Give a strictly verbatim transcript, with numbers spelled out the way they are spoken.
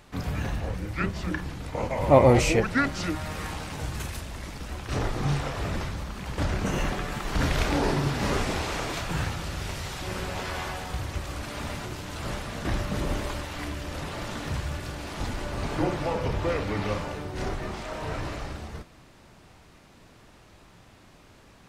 Oh, oh shit. Don't want the family now.